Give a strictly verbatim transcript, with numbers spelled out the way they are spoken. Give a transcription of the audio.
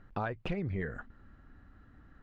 I came here.